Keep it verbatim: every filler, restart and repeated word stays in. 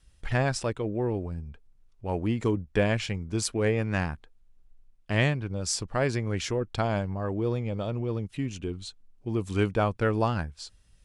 pass like a whirlwind, while we go dashing this way and that. And in a surprisingly short time our willing and unwilling fugitives will have lived out their lives.